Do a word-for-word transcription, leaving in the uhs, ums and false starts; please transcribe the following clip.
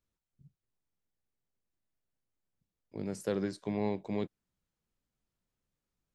Buenas tardes, ¿cómo, cómo